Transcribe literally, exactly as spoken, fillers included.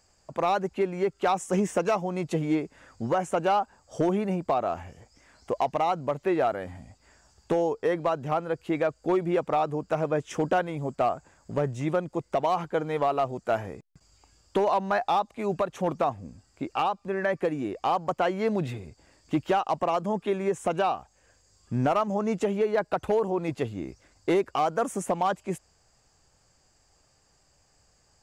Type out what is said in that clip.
अपराध के लिए क्या सही सज़ा होनी चाहिए वह सज़ा हो ही नहीं पा रहा है। तो अपराध बढ़ते जा रहे हैं। तो एक बात ध्यान रखिएगा, कोई भी अपराध होता है वह छोटा नहीं होता, वह जीवन को तबाह करने वाला होता है। तो अब मैं आपके ऊपर छोड़ता हूँ कि आप निर्णय करिए, आप बताइए मुझे कि क्या अपराधों के लिए सज़ा नरम होनी चाहिए या कठोर होनी चाहिए। एक आदर्श समाज की